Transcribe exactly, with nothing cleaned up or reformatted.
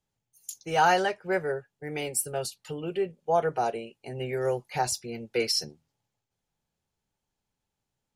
The Ilek River remains the most polluted water body in the Ural-Caspian Basin.